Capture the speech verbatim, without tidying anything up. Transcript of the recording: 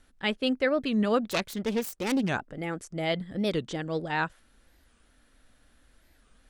"I think there will be no objection to his standing up," announced Ned, amid a general laugh.